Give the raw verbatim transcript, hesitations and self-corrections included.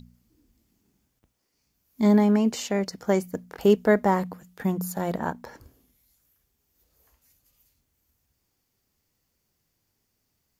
And I made sure to place the paper back with print side up.